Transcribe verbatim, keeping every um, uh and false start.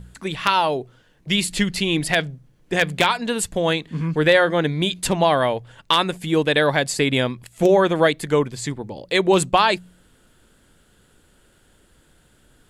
how these two teams have have gotten to this point mm-hmm. where they are going to meet tomorrow on the field at Arrowhead Stadium for the right to go to the Super Bowl. It was by